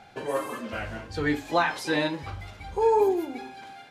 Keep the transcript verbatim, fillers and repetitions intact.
in the background. So he flaps in. Woo!